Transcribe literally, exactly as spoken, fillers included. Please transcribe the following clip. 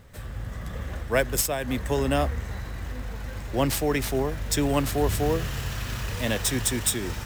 Right beside me pulling up, one forty-four, two one four four, and a two two two.